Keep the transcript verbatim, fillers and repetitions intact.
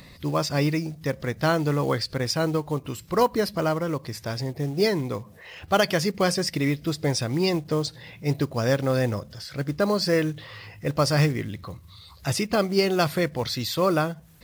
tú vas a ir interpretándolo o expresando con tus propias palabras lo que estás entendiendo, para que así puedas escribir tus pensamientos en tu cuaderno de notas. Repitamos el, el pasaje bíblico. Así también la fe por sí sola